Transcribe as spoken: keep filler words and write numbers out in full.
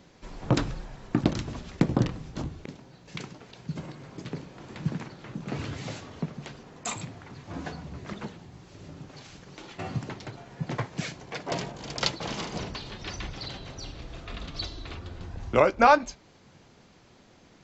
Leutnant!